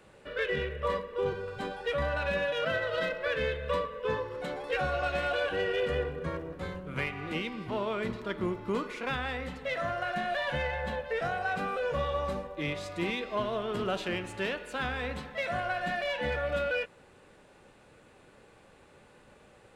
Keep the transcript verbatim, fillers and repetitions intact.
Wenn im Wald der Kuckuck schreit, ist die allerschönste Zeit.